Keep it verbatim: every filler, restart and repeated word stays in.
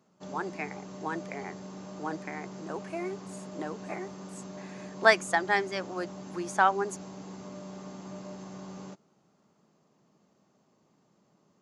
one parent, one parent, one parent, no parents, no parents. Like sometimes it would, we saw ones